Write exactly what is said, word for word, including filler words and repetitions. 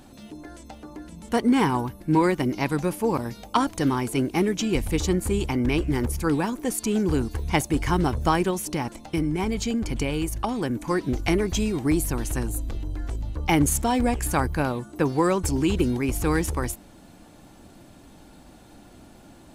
But now, more than ever before, optimizing energy efficiency and maintenance throughout the steam loop has become a vital step in managing today's all-important energy resources. And Spirax Sarco, the world's leading resource for